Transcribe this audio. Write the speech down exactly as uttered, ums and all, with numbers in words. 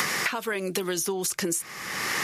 covering the resource cons-